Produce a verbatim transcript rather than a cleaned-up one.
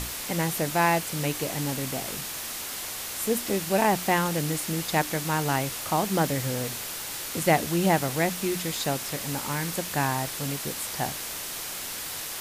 and I survived to make it another day. Sisters, what I have found in this new chapter of my life, called motherhood, is that we have a refuge or shelter in the arms of God when it gets tough.